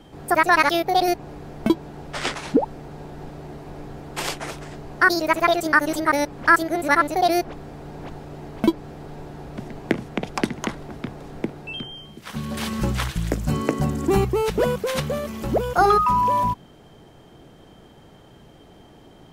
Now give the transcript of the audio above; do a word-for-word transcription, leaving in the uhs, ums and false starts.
育ちはながきゅうくれる。アピールが知られる新アフルシンガル。アーシン軍図は半熟れる。お